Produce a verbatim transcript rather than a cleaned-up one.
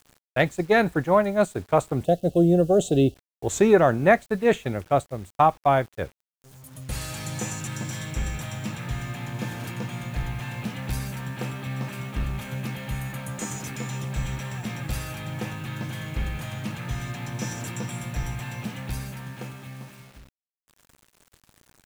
Thanks again for joining us at Custom Technical University. We'll see you at our next edition of Custom's Top five Tips.